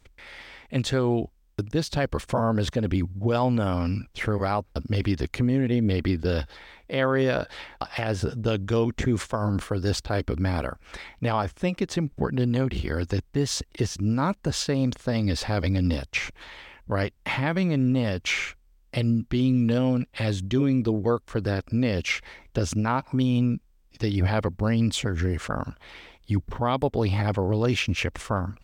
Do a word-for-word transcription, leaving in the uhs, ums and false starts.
And so this type of firm is going to be well known throughout maybe the community, maybe the area, as the go-to firm for this type of matter. Now, I think it's important to note here that this is not the same thing as having a niche, right? Having a niche and being known as doing the work for that niche does not mean that you have a brain surgery firm. You probably have a relationship firm.